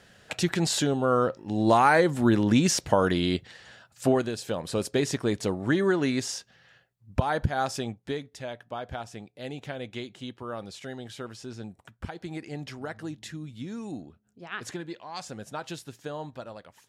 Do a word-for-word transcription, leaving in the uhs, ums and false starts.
to consumer live release party for this film. So it's basically, it's a re-release, bypassing big tech, bypassing any kind of gatekeeper on the streaming services and piping it in directly to you. Yeah. It's going to be awesome. It's not just the film, but a, like a